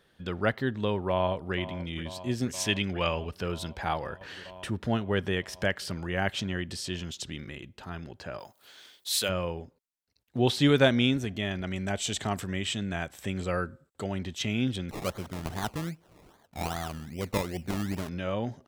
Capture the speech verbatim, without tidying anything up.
The record low Raw rating news isn't sitting well with those in power, to a point where they expect some reactionary decisions to be made. Time will tell. So we'll see what that means. Again, I mean, that's just confirmation that things are going to change and stuff is going to happen. Um, what that will be, we don't know.